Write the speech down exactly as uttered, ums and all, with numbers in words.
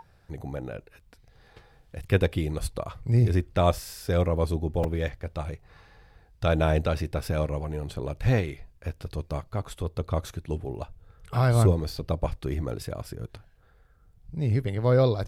niin kuin mennä, että et ketä kiinnostaa. Niin. Ja sitten taas seuraava sukupolvi ehkä tai, tai näin, tai sitä seuraava, niin on sellainen, että hei, että tota kaksituhattakaksikymmentäluvulla Aivan. Suomessa tapahtui ihmeellisiä asioita. Niin, hyvinkin voi olla.